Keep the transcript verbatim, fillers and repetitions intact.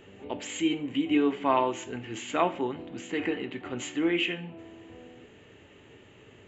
obscene video files in his cell phone was taken into consideration.